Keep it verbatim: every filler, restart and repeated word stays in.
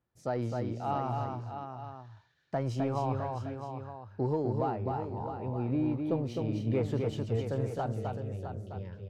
西西啊，但是吼，有好有歹，因为你总是艺术就是一个真善美的物件。